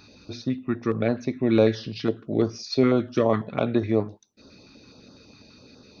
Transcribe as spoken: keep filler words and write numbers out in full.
a secret romantic relationship with Sir John Underhill.